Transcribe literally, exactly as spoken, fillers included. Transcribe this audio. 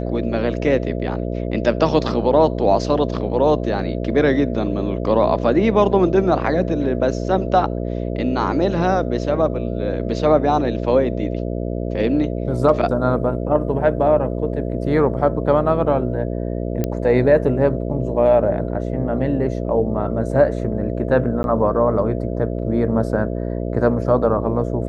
ودماغ الكاتب. يعني انت بتاخد خبرات وعصارة خبرات يعني كبيرة جدا من القراءة. فدي برضو من ضمن الحاجات اللي بستمتع ان اعملها بسبب ال... بسبب يعني الفوائد دي دي فاهمني. ف... بالظبط. انا ب- برضه بحب اقرا كتب كتير، وبحب كمان اقرا ال- الكتيبات اللي هي بتكون صغيره، يعني عشان ما ملش او ما ما ازهقش من الكتاب اللي انا بقراه. لو جبت كتاب كبير مثلا، كتاب مش هقدر اخلصه،